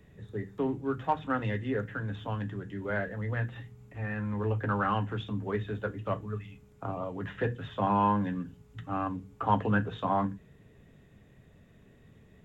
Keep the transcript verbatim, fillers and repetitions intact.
So we're tossing around the idea of turning this song into a duet, and we went and we're looking around for some voices that we thought really uh, would fit the song and um, complement the song.